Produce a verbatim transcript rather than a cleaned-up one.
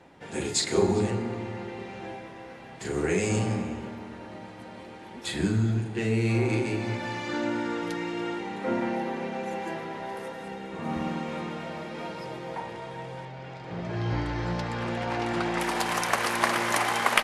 that it's going to rain today.